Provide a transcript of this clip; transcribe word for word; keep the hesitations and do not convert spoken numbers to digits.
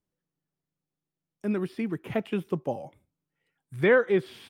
and the receiver catches the ball, there is